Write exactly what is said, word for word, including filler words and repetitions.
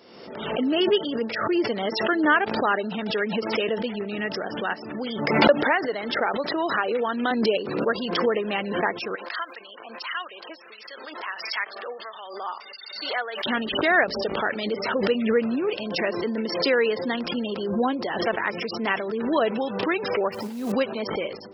and maybe even treasonous for not applauding him during his State of the Union address last week. The president traveled to Ohio on Monday, where he toured a manufacturing company and touted his recently passed tax overhaul law. The L A County Sheriff's Department is hoping renewed interest in the mysterious nineteen eighty-one death of actress Natalie Wood will bring forth new witnesses.